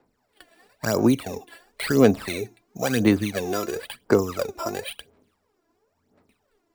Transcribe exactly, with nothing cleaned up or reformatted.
At Wheaton, truancy, when it is even noticed, goes unpunished.